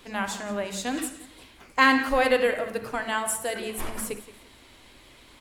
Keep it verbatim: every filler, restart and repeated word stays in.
International Relations, and co-editor of the Cornell Studies in